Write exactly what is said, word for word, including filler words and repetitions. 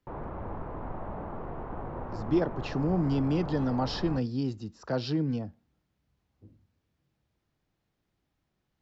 сбер почему мне медленно машина ездить скажи мне